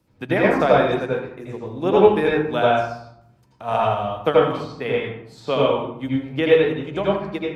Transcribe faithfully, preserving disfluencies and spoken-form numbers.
The downside is that it's a little bit less uh, thermostable, so you can get it, if you don't get it